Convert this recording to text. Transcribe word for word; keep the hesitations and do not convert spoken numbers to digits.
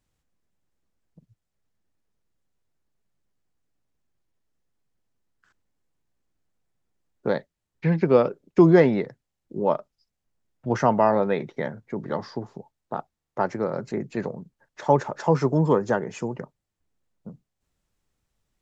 对，其实这个就愿意我不上班的那一天就比较舒服，把把这个这这种超超超时工作的假给休掉。嗯。